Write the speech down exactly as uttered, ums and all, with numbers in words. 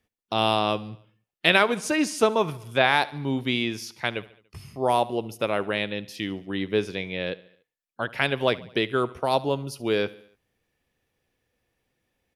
Um, and I would say some of that movie's kind of problems that I ran into revisiting it are kind of like bigger problems with